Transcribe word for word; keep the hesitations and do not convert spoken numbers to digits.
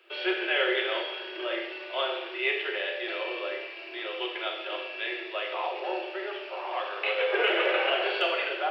sitting there, you know, like on the internet, you know, like, you know, looking up dumb things like, oh, world's biggest frog or whatever. Like, there's somebody in the back.